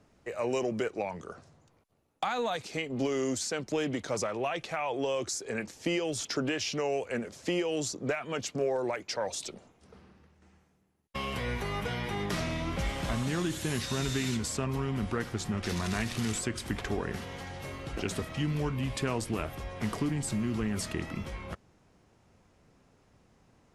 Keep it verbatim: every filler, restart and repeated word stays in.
a little bit longer. I like Haint Blue simply because I like how it looks, and it feels traditional, and it feels that much more like Charleston. I'm nearly finished renovating the sunroom and breakfast nook in my nineteen oh six Victoria. Just a few more details left, including some new landscaping.